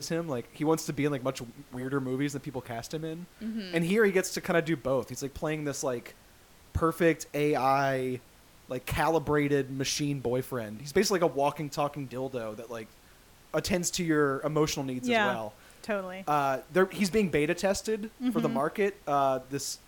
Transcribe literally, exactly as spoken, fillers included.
him. Like he wants to be in like much weirder movies than people cast him in. Mm-hmm. And here he gets to kind of do both. He's like playing this like perfect A I, like calibrated machine boyfriend. He's basically like a walking, talking dildo that like attends to your emotional needs yeah. as well. Totally. Uh, he's being beta tested mm-hmm. for the market. Uh, this